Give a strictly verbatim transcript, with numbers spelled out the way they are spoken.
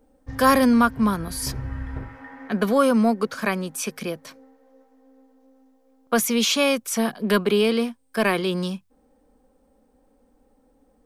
Карен Макманус. Двое могут хранить секрет. Посвящается Габриэле Каролине